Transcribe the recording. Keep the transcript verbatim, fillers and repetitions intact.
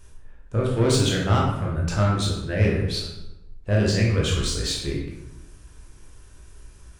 Those voices are not from the tongues of natives. That is English which they speak.